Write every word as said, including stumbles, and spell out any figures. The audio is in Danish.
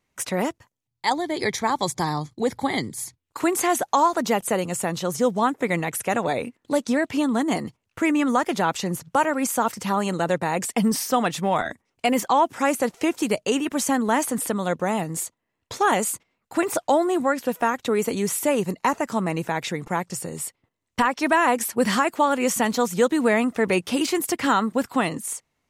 Trip? Elevate your travel style with Quince. Quince has all the jet-setting essentials you'll want for your next getaway, like European linen, premium luggage options, buttery soft Italian leather bags, and so much more. And is all priced at fifty to eighty percent less than similar brands. Plus, Quince only works with factories that use safe and ethical manufacturing practices. Pack your bags with high-quality essentials you'll be wearing for vacations to come with Quince.